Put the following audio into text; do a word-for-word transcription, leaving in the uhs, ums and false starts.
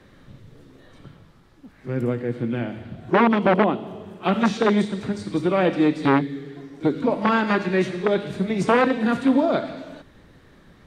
Where do I go from there? Rule number one, I'm going to show you some principles that I adhere to that got my imagination working for me so I didn't have to work.